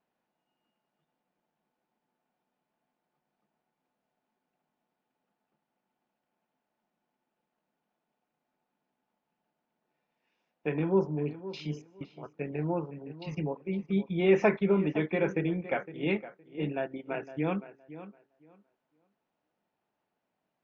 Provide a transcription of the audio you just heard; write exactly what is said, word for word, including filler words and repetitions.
Tenemos muchísimo, tenemos muchísimo. Y, y, y es aquí donde yo quiero hacer hincapié en la animación